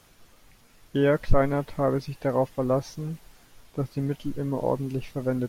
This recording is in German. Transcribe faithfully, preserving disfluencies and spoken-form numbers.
Eher Kleinert habe sich darauf verlassen, dass die Mittel immer ordentlich verwendet